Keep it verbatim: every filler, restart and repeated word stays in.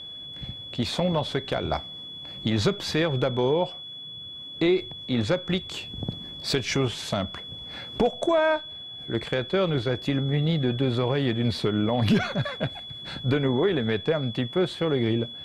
qui sont dans ce cas-là. Ils observent d'abord et ils appliquent cette chose simple. Pourquoi le Créateur nous a-t-il munis de deux oreilles et d'une seule langue? De nouveau, il les mettait un petit peu sur le grill.